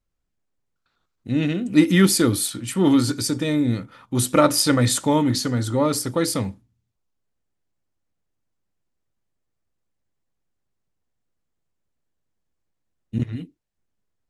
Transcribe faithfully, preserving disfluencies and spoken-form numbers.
Uhum. E, e os seus? Tipo, os- você tem os pratos que você mais come, que você mais gosta? Quais são? Uhum.